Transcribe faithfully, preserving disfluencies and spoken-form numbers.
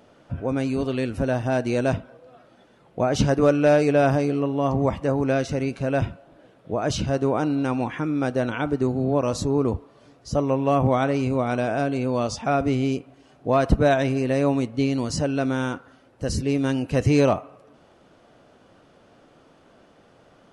ومن يضلل فلا هادي له، وأشهد أن لا إله إلا الله وحده لا شريك له، وأشهد أن محمدًا عبده ورسوله صلى الله عليه وعلى آله وأصحابه وأتباعه إلى يوم الدين، وسلم تسليمًا كثيرًا.